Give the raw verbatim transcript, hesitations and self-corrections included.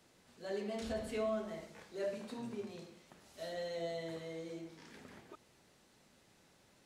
L'alimentazione, le abitudini, eh,